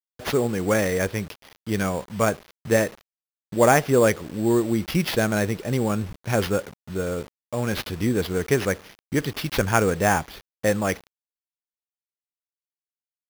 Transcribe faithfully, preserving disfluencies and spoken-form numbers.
the only way, I think, you know, but that what I feel like we're, we teach them, and I think anyone has the, the onus to do this with their kids, like, you have to teach them how to adapt. And, like,